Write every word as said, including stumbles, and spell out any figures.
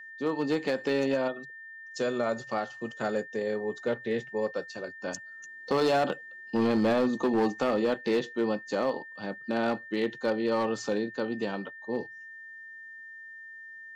जो मुझे कहते हैं यार, चल आज फास्ट फूड खा लेते हैं, वो उसका टेस्ट बहुत अच्छा लगता है। तो यार मैं मैं उनको बोलता हूँ यार, टेस्ट पे मत जाओ, अपना पेट का भी और शरीर का भी ध्यान रखो।